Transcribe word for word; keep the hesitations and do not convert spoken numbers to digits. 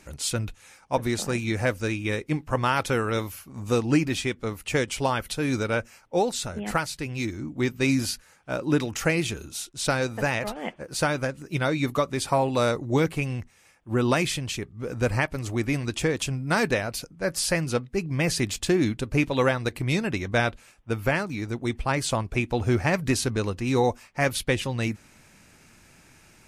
And obviously you have the uh, imprimatur of the leadership of church life too that are also yeah. trusting you with these uh, little treasures so That's that, right. so that, you know, you've got this whole uh, working relationship that happens within the church. And no doubt that sends a big message too to people around the community about the value that we place on people who have disability or have special needs.